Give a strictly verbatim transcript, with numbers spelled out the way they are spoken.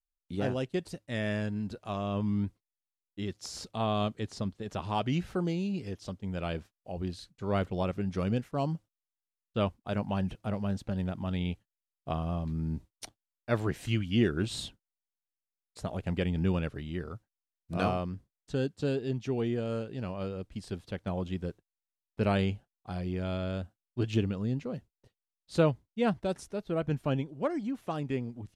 Yeah. I like it, and um, it's uh, it's something. It's a hobby for me. It's something that I've always derived a lot of enjoyment from. So I don't mind. I don't mind spending that money um, every few years. It's not like I'm getting a new one every year. No. Um, to to enjoy uh, you know a, a piece of technology that that I I uh, legitimately enjoy. So yeah, that's that's what I've been finding. What are you finding with